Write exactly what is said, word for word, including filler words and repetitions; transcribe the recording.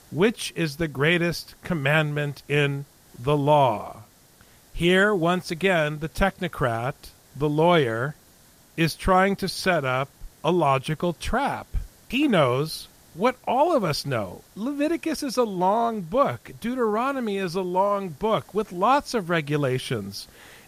Which is the greatest commandment in the law? Here, once again, the technocrat, the lawyer, is trying to set up a logical trap. He knows what all of us know. Leviticus is a long book. Deuteronomy is a long book with lots of regulations.